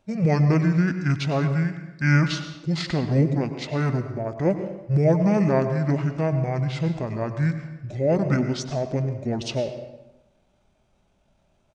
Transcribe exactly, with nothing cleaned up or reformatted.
मण्डलीले HIV AIDS कुष्ठरोग र क्षयरोगबाट मर्न लागिरहेका मानिसहरूका लागि घर व्यवस्थापन गर्छ।